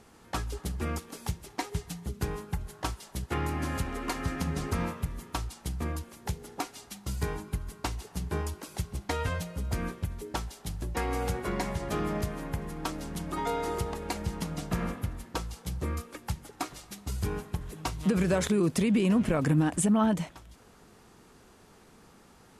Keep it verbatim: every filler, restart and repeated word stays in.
Dobrodošli u Tribinu programa za mlade.